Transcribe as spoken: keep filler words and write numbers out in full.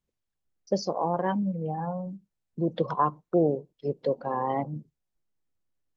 seseorang yang butuh aku gitu kan.